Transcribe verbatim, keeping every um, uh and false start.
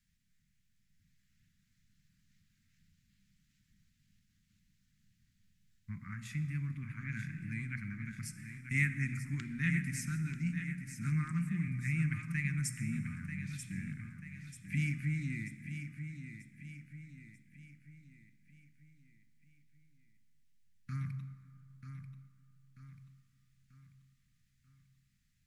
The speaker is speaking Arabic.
عشرين دقيقة برضه حاجة قليلة، خلي بالك. بس هي لعبة السلة دي اللي أنا أعرفه إن هي محتاجة ناس تقيلة، محتاجة ناس في في في في في في في في في